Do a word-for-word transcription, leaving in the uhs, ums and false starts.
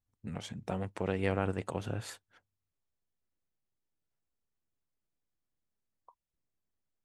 Nos sentamos por ahí a hablar de cosas.